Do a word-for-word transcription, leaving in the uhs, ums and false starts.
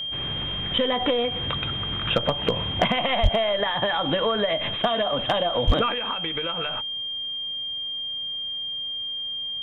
شلتت؟ شفطته. لا قصدي اقول سرقوا سرقوا. لا يا حبيبي لا لا